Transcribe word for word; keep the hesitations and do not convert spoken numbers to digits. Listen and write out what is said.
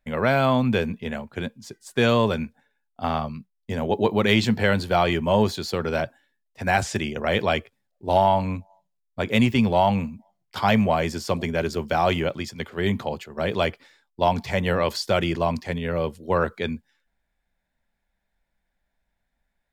around and, you know, couldn't sit still. And, um, you know, what, what, what Asian parents value most is sort of that tenacity, right? Like long, like anything long time-wise is something that is of value, at least in the Korean culture, right? Like long tenure of study, long tenure of work. And